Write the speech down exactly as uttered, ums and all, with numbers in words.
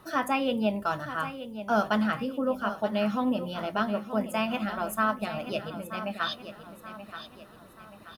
ลูกค้าใจเย็น ๆ ก่อนนะคะ เอ่อ ปัญหาที่คุณลูกค้าพบในห้องเนี่ยมีอะไรบ้าง รบกวนแจ้งให้ทางเราทราบอย่างละเอียดนิดหนึ่งได้ไหมคะ?